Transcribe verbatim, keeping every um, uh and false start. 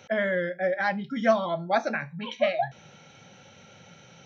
เออเอออันนี้กูยอมวาสนากูไม่แคร์